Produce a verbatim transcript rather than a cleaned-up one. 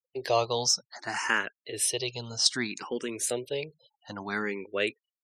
goggles, and a hat is sitting in the street holding something and wearing white